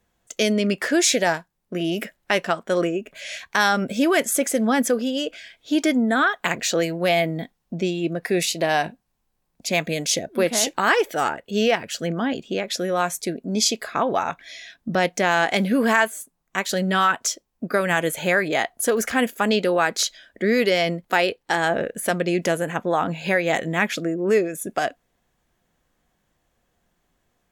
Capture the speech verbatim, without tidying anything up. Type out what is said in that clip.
in the Mikushida League, I call it the league, um, he went six and one. So he he did not actually win the Mikushida championship, which okay. I thought he actually might. He actually lost to Nishikawa, but uh, and who has actually not grown out his hair yet. So it was kind of funny to watch Ryuden fight uh, somebody who doesn't have long hair yet and actually lose. But